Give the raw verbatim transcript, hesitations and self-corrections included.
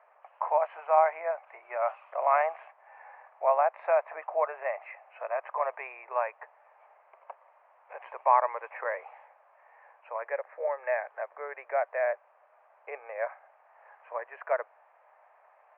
courses are here, the uh, the lines, well, that's uh, three quarters inch, so that's going to be like, that's the bottom of the tray. So I got to form that, and I've already got that in there, so I just got to